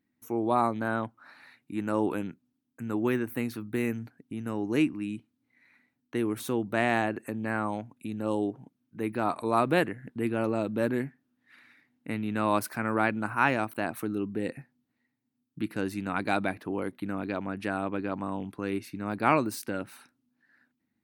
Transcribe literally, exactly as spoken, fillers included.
for a while now, you know, and, and the way that things have been, you know, lately, they were so bad, and now, you know, they got a lot better. They got a lot better, and, you know, I was kind of riding the high off that for a little bit because, you know, I got back to work. You know, I got my job. I got my own place. You know, I got all this stuff.